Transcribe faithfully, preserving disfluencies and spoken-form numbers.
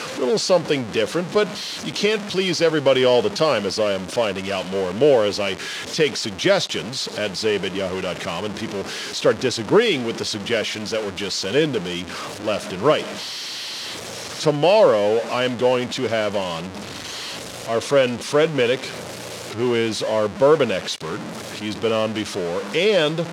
a little something different, but you can't please everybody all the time, as I am finding out more and more as I take suggestions at zabe at yahoo dot com and people start disagreeing with the suggestions that were just sent in to me left and right. Tomorrow, I am going to have on our friend Fred Minnick, who is our bourbon expert. He's been on before, and